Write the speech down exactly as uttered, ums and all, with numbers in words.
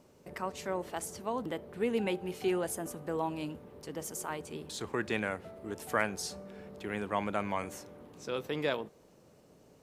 A cultural festival that really made me feel a sense of belonging to the society. Suhoor dinner with friends during the Ramadan month. So I think that